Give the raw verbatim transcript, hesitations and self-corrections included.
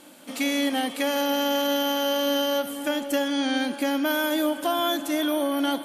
كافة كما يقاتلونكم